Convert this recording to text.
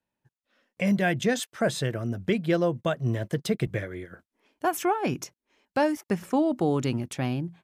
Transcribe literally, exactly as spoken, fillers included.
And I just press it on the big yellow button at the ticket barrier. That's right. Both before boarding a train